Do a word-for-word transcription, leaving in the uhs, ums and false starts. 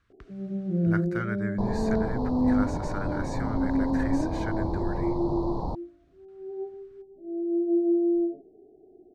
L'acteur est devenu célèbre grâce à sa relation avec l'actrice Shannen Doherty.